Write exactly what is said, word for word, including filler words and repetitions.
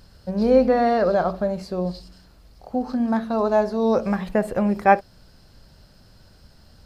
Nägel oder auch wenn ich so Kuchen mache oder so, mache ich das irgendwie gerade